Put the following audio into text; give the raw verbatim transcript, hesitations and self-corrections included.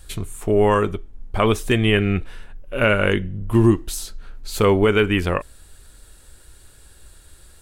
for the Palestinian uh, groups. So whether these are